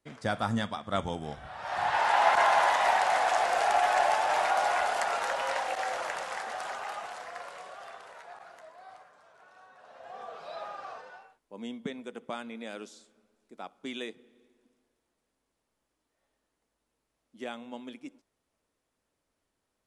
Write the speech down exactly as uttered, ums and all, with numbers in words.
jatahnya Pak Prabowo. Pemimpin ke depan ini harus kita pilih yang memiliki